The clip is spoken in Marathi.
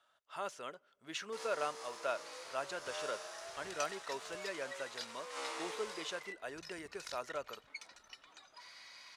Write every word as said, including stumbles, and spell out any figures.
हा सण विष्णूचा राम अवतार, राजा दशरथ आणि राणी कौसल्या यांचा जन्म कोसल देशातील अयोध्या येथे साजरा करतो.